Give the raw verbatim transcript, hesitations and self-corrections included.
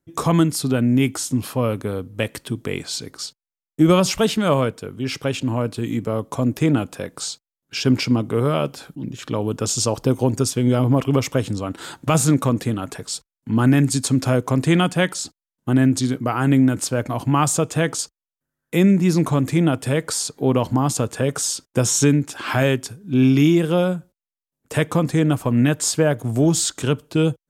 Willkommen zu der nächsten Folge Back to Basics. Über was sprechen wir heute? Wir sprechen heute über Container-Tags. Bestimmt schon mal gehört und ich glaube, das ist auch der Grund, weswegen wir einfach mal drüber sprechen sollen. Was sind Container-Tags? Man nennt sie zum Teil Container-Tags, man nennt sie bei einigen Netzwerken auch Master-Tags. In diesen Container-Tags oder auch Master-Tags, das sind halt leere Tag-Container vom Netzwerk, wo Skripte